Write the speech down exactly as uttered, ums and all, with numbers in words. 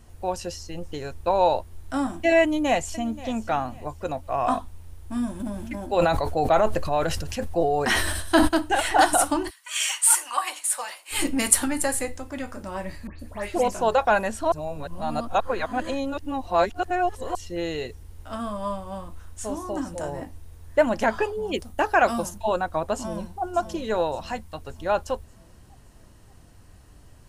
校出身っていうと、うん、余計にね親近感湧くのか、うんうんうん、結構なんかこうガラッて変わる人結構多いそんなすごいそれめちゃめちゃ説得力のあるそうそうだからねそうあなた山にのの入ったよしうんうんうんそうなんだね。でも逆にだからこそ、うん、なんか私、うん、日本の企業入った時はちょっと